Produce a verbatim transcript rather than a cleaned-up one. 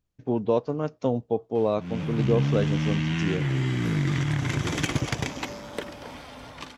Tipo, o Dota não é tão popular quanto o League of Legends hoje em dia.